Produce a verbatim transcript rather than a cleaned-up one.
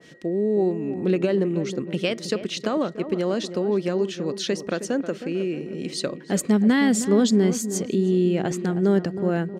по легальным нуждам. Я это все почитала и поняла, что я лучше вот шесть процентов и, и все. Основная сложность и основное такое